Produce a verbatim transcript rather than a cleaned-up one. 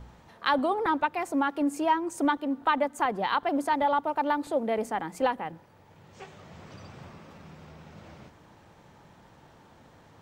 Agung, nampaknya semakin siang semakin padat saja. Apa yang bisa Anda laporkan langsung dari sana? Silakan.